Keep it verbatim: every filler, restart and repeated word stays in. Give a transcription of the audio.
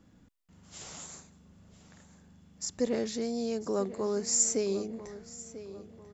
спряжение глагола sein